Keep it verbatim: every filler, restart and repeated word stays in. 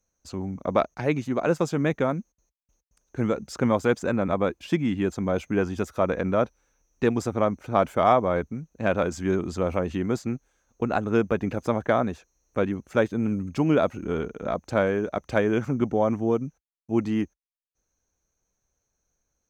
So, aber eigentlich über alles, was wir meckern, können wir, das können wir auch selbst ändern. Aber Shiggy hier zum Beispiel, der sich das gerade ändert, der muss da verdammt hart für arbeiten, härter als wir es wahrscheinlich je müssen. Und andere, bei denen klappt es einfach gar nicht. Weil die vielleicht in einem Dschungelabteil Abteil geboren wurden, wo die